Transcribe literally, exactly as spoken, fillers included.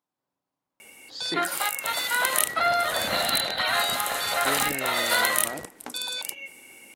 Sí. ¿Tiene más?